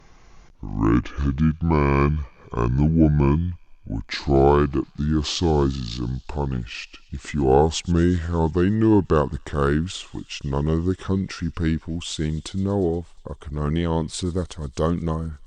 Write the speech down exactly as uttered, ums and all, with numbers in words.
The red-headed man and the woman were tried at the assizes and punished. If you ask me how they knew about the caves, which none of the country people seemed to know of, I can only answer that I don't know.